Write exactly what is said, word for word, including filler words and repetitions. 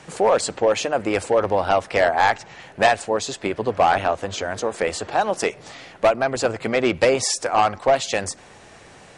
force a portion of the Affordable Health Care Act that forces people to buy health insurance or face a penalty. But members of the committee, based on questions